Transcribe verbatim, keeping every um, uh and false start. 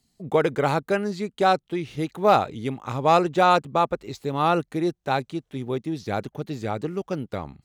گۄڈٕ گراہکن زِ کیٛاہ تُہۍ ہیٚکوا یِم حوالہٕ جات باپتھ استعمال کٔرِتھ تاکہِ تُہۍ وٲتِو زِیٛادٕ کھۄتہٕ زِیٛادٕ لوٗکَن تام۔